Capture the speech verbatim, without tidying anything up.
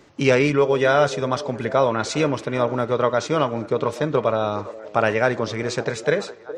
Y ahí luego ya ha sido más complicado. Aún así hemos tenido alguna que otra ocasión, algún que otro centro para, para llegar y conseguir ese tres tres.